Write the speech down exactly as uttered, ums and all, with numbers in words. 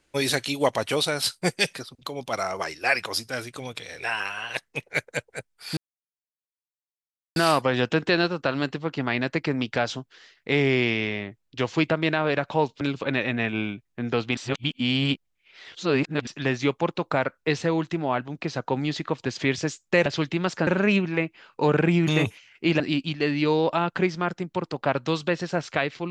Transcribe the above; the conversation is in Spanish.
Como dice aquí, guapachosas, que son como para bailar y cositas así como que, nah. No, pues yo te entiendo totalmente porque imagínate que en mi caso, eh, yo fui también a ver a Coldplay en el, en el en dos mil y les dio por tocar ese último álbum que sacó Music of the Spheres, es de las últimas canciones, horrible, Mm. horrible, y, la- y, y le dio a Chris Martin por tocar dos veces a Skyfall